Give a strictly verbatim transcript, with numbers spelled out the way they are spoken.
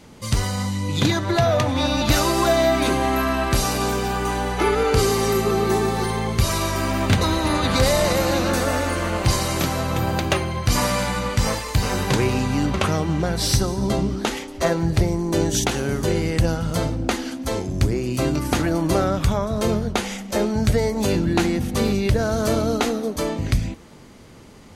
You blow me away. Ooh, ooh, yeah. Way you calm my soul and then you stir it up. The way you thrill my heart and then you lift it up.